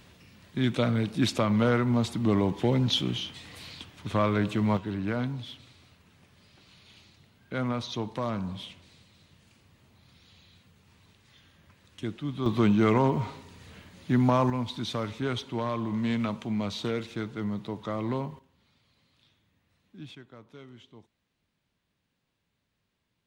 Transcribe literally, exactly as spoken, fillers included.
Ήταν εκεί στα μέρη μας, στην Πελοπόννησος, που θα λέει και ο Μακρυγιάννης, ένας Τσοπάνης. Και τούτο τον καιρό, ή μάλλον στις αρχές του άλλου μήνα που μας έρχεται με το καλό, είχε κατέβει στο